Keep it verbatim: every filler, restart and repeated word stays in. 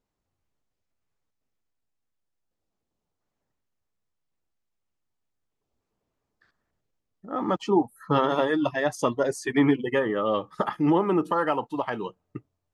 اما تشوف آه، ايه اللي هيحصل بقى السنين اللي جايه. اه المهم نتفرج على بطوله حلوه.